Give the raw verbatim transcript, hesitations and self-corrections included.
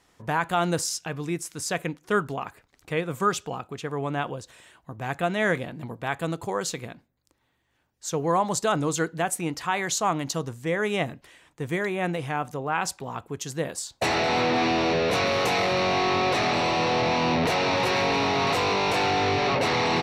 Back on this, I believe it's the second, third block, okay? The verse block, whichever one that was. We're back on there again, then we're back on the chorus again. So we're almost done. Those are that's the entire song until the very end. The very end, they have the last block, which is this.